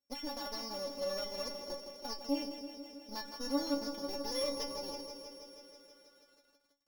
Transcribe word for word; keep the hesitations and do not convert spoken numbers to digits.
إحنا بعدين أكيد مفروض